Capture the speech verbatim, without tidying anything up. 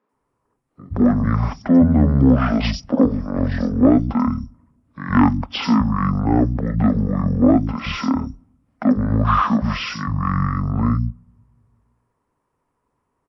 Бо ніхто не може спрогнозувати, як ця війна буде вливатися, тому що всі війни